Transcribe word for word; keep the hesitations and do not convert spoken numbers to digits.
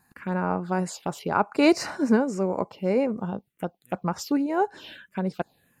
Keiner weiß, was hier abgeht. Ne? So, okay, was, was machst du hier? Kann ich was